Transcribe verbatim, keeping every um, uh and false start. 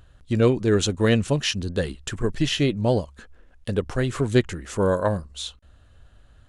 You know, there is a grand function today to propitiate Moloch and to pray for victory for our arms.